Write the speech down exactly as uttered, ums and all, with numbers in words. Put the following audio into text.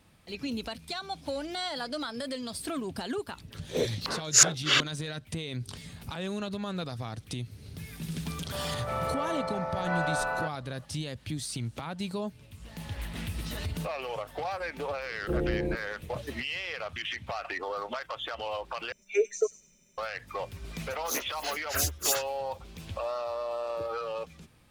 Quindi partiamo con la domanda del nostro Luca. Luca. Ciao Gigi, buonasera a te. Avevo una domanda da farti. Quale compagno di squadra ti è più simpatico? Allora, quale eh, eh, mi era più simpatico? Ormai passiamo parliamo ecco, però diciamo io ho avuto uh,